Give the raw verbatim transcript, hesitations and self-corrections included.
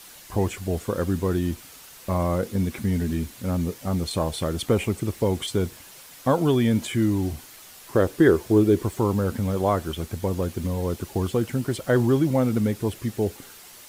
approachable for everybody uh, in the community and on the on the south side, especially for the folks that aren't really into craft beer, where they prefer American light lagers like the Bud Light, the Miller Lite, the Coors Light drinkers. I really wanted to make those people